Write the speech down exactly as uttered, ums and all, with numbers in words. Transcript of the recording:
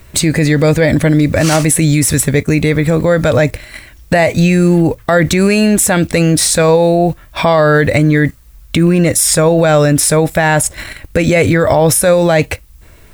too, because you're both right in front of me, and obviously you specifically, David Kilgour, but like that you are doing something so hard and you're doing it so well and so fast, but yet you're also like